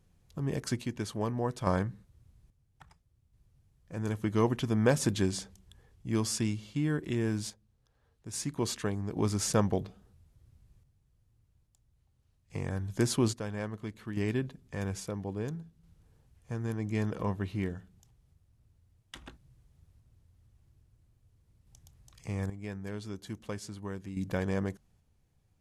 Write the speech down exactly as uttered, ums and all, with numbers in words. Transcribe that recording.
Let me execute this one more time. And then if we go over to the messages, you'll see here is the S Q L string that was assembled. And this was dynamically created and assembled in. And then again over here. And again, those are the two places where the dynamic